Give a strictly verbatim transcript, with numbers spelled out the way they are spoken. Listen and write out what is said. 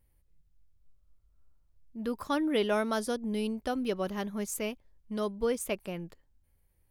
দুখন ৰে'লৰ মাজত নূন্যতম ব্যৱধান হৈছে নব্বৈ ছেকেণ্ড।